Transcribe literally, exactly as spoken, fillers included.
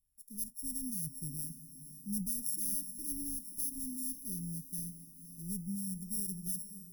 В квартире матери. Небольшая скромно обставленная комната. Видны дверь в гостиную.